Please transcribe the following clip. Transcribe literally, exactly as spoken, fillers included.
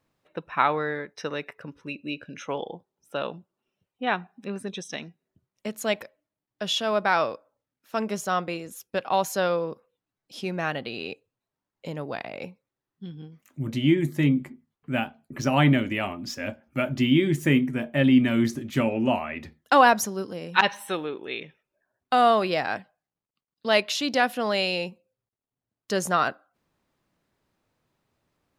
the power to like completely control. So yeah, it was interesting. It's like a show about fungus zombies, but also humanity in a way. Mm-hmm. Well, do you think that, because I know the answer, but do you think that Ellie knows that Joel lied? Oh, absolutely. Absolutely. Oh, yeah. Like, she definitely does not